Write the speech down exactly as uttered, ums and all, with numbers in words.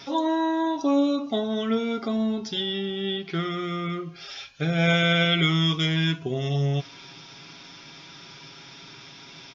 On reprend le cantique, elle répond.